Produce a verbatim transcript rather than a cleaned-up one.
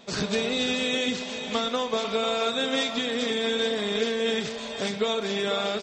منو بغل میگیری انگاری از